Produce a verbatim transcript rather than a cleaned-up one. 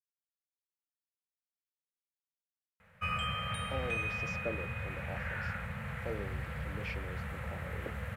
All were suspended from the office following the Commissioner's inquiry.